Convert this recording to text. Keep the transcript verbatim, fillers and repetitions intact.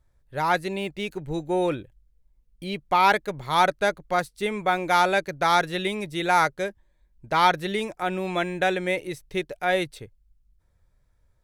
राजनीतिक भूगोलः ई पार्क भारतक पश्चिम बंगालक दार्जिलिंग जिलाक दार्जिलिंग अनुमण्डलमे स्थित अछि।